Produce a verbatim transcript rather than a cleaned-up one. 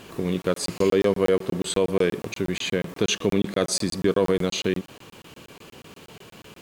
komunikacji kolejowej, autobusowej, oczywiście też komunikacji zbiorowej naszej